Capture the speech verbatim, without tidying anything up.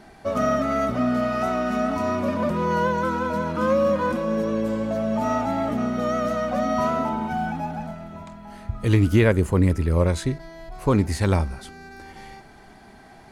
Ελληνική ραδιοφωνία τηλεόραση, Φωνή της Ελλάδας.